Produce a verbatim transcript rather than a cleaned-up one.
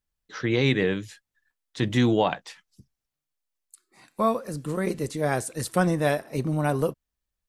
creative to do what? Well, it's great that you asked. It's funny that even when I look